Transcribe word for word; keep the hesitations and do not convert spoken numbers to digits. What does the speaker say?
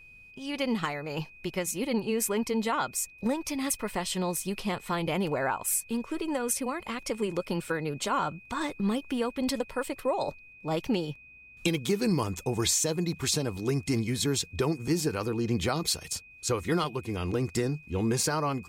You didn't hire me because you didn't use LinkedIn Jobs. LinkedIn has professionals you can't find anywhere else, including those who aren't actively looking for a new job, but might be open to the perfect role, like me. In a given month, over seventy percent of LinkedIn users don't visit other leading job sites. So if you're not looking on LinkedIn, you'll miss out on